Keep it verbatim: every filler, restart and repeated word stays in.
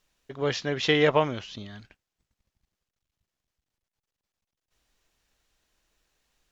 Tek başına bir şey yapamıyorsun yani.